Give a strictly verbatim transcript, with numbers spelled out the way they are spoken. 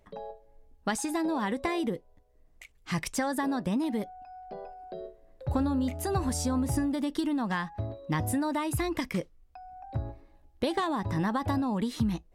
鷲座のアルタイル、白鳥座のデネブ。このみっつの星を結んでできるのが夏の大三角。ベガは七夕の織姫。